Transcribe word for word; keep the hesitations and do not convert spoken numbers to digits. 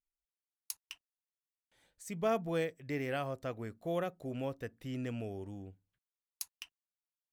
Zimbabwe ndĩrĩ ĩrahota gwĩkũũra kuuma ũteti-inĩ mũũru.